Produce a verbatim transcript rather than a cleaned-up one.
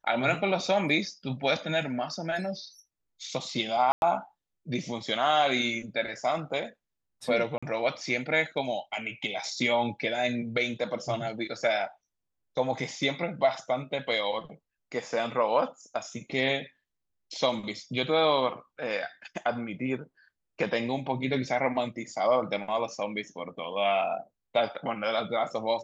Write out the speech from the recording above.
Al menos con los zombies, tú puedes tener más o menos sociedad disfuncional e interesante, sí. Pero con robots siempre es como aniquilación, quedan veinte personas, o sea, como que siempre es bastante peor que sean robots, así que zombies. Yo te debo eh, admitir que tengo un poquito quizás romantizado el tema de los zombies por toda, bueno, de las de Last of Us